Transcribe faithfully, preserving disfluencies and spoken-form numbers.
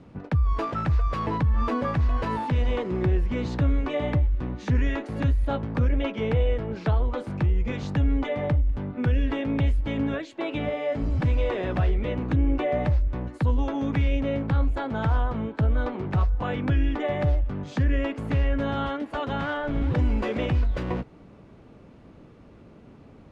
Сенен өзге ешкімге жүрек сөз сап көрмеген, жалғыз күй кештім де мүлдем естен өшпеген. Теңе баймен күнде сұлу бейнең тамсанам, тыным таппай мүлде жүрек сені аңсаған. Үндемей